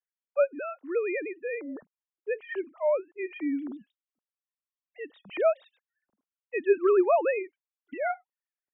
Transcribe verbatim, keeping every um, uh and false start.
but not really anything that should cause issues. It's just, it's just really well made. Yeah.